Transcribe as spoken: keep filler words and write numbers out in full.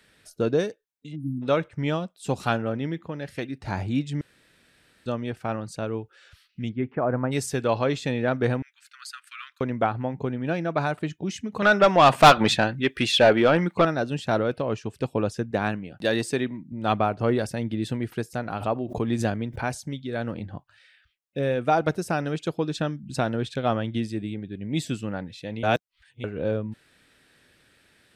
داده دارک میاد سخنرانی میکنه، خیلی تهییج نظامی فرانسه رو، میگه که آره من یه صداهایی شنیدم بهمون گفته مثلا فلان کنیم بهمان کنیم اینا اینا به حرفش گوش میکنن و موفق میشن، یه پیشرویایی میکنن، از اون شرایط آشفته خلاصه در میاد. در یه سری نبردهایی اصلا انگلیسو میفرستن عقب و کلی زمین پس میگیرن و اینها. و البته سرنوشت خودش هم سرنوشت غم انگیزی دیگه میدونیم، میسوزوننش. یعنی بعد